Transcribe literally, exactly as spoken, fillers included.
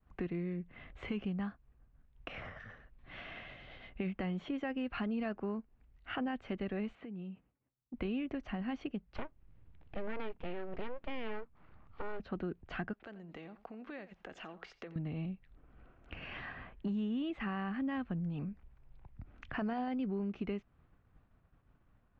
곡들을 세 개나? 일단 시작이 반이라고 하나 제대로 했으니 내일도 잘 하시겠죠? 응원할게요. 우리 함께해요. 아, 저도 자극받는데요. 공부해야겠다. 자옥씨 때문에. 이이사일 번님, 가만히 모은 기대